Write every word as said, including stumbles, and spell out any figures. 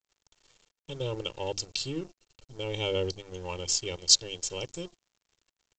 And now I'm going to Alt and Q. And now we have everything we want to see on the screen selected.